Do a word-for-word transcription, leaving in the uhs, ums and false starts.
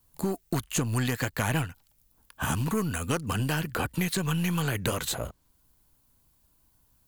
को उच्च मूल्यका कारण हाम्रो नगद भण्डार घट्नेछ भन्ने मलाई डर छ।